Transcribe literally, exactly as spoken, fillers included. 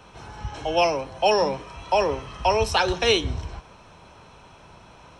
all all all all sao hình